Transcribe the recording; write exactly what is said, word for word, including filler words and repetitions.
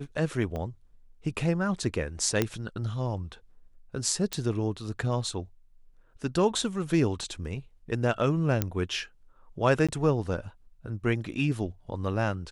of everyone, he came out again safe and unharmed, and said to the lord of the castle, "The dogs have revealed to me, in their own language, why they dwell there and bring evil on the land.